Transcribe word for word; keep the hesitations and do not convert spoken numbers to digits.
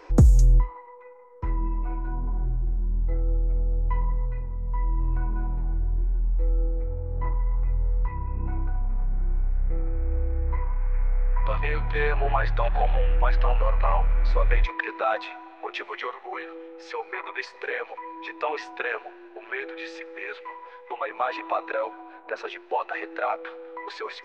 Meio termo, mas tão comum, mas tão normal. Sua mediocridade, motivo de orgulho. Seu medo do extremo, de tão extremo. O medo de si mesmo, numa imagem padrão, dessa de porta-retrato. O seu